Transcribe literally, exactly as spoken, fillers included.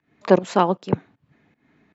русалки